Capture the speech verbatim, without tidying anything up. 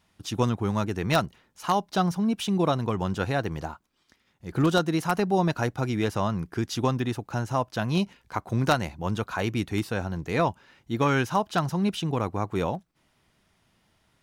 직원을 고용하게 되면 사업장 성립신고라는 걸 먼저 해야 됩니다. 근로자들이 사 대 보험에 가입하기 위해선 그 직원들이 속한 사업장이 각 공단에 먼저 가입이 돼 있어야 하는데요. 이걸 사업장 성립신고라고 하고요.